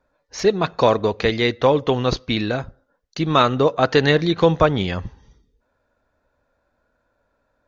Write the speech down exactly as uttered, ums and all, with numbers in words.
Se m'accorgo che gli hai tolto una spilla, ti mando a tenergli compagnia.